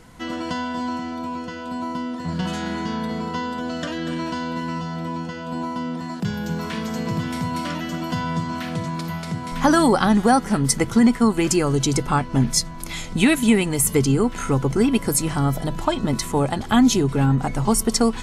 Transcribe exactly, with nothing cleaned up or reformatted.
Hello and welcome to the Clinical Radiology Department. You're viewing this video probably because you have an appointment for an angiogram at the hospital